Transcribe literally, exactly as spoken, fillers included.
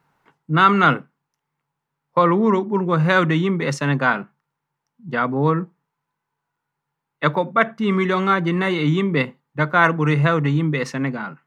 Namnal hol wuro ɓurgo hewde yimɓe e Senegal? Jaabowol: E ko batti millioŋaaji nayi e yimɓe, Dakar ɓuri hewde yimɓe e Senegal.